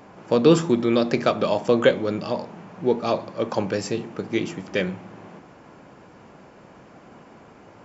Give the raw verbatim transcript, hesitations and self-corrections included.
for those who do not take up the offer Grab will out work out a compensation package with them